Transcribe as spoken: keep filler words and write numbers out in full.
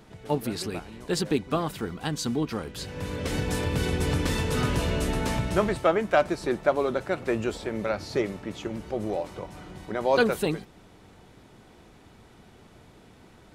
Obviously, there's a big bathroom and some wardrobes. Non vi spaventate se il tavolo da carteggio sembra semplice, un po' vuoto. Una volta Don't think